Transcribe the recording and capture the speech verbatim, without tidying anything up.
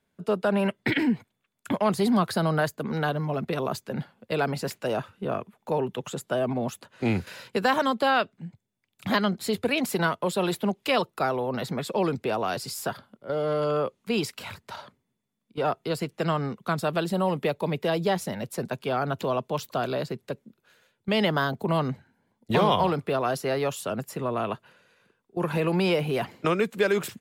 tota niin, on siis maksanut näistä näiden molempien lasten elämisestä ja, ja koulutuksesta ja muusta. Mm. Ja tämähän on tämä, hän on siis prinssinä osallistunut kelkkailuun esimerkiksi olympialaisissa öö, viisi kertaa. Ja, ja sitten on kansainvälisen olympiakomitean jäsen, että sen takia aina tuolla postailee sitten menemään, kun on, on olympialaisia jossain, että sillä lailla urheilumiehiä. No nyt vielä yksi